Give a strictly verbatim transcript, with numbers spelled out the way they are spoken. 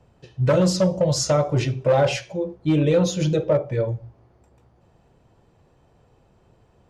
dançam com sacos de plástico e lenços de papel.